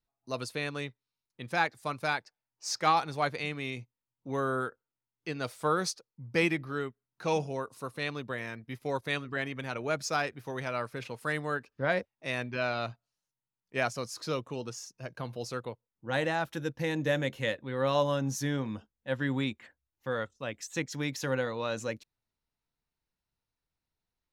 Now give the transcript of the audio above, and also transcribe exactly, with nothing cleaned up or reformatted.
love his family. In fact, fun fact, Scott and his wife Amy were in the first beta group cohort for Family Brand before Family Brand even had a website, before we had our official framework. Right. And uh, yeah, so it's so cool to come full circle. Right after the pandemic hit, we were all on Zoom every week for like six weeks or whatever it was. Like